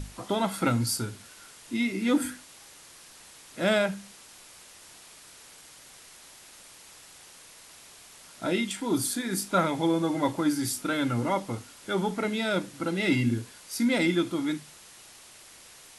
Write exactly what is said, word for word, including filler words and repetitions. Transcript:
Tô na França. E, e eu... É... Aí, tipo, se está rolando alguma coisa estranha na Europa, eu vou pra minha, pra minha ilha. Se minha ilha eu tô vendo...